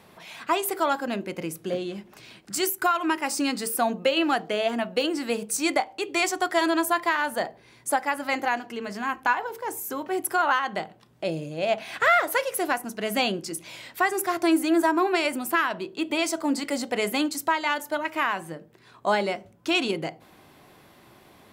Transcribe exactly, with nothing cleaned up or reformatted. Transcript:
Aí você coloca no M P três Player, descola uma caixinha de som bem moderna, bem divertida e deixa tocando na sua casa. Sua casa vai entrar no clima de Natal e vai ficar super descolada. É. Ah, sabe o que você faz com os presentes? Faz uns cartõezinhos à mão mesmo, sabe? E deixa com dicas de presente espalhados pela casa. Olha, querida...